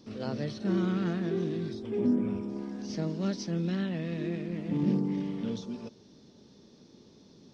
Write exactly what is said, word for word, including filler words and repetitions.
Love is gone, so what's the matter?